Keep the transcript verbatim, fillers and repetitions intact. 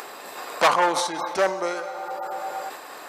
taxaw si tembe